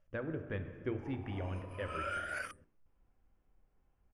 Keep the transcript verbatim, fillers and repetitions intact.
That would have been filthy beyond everything.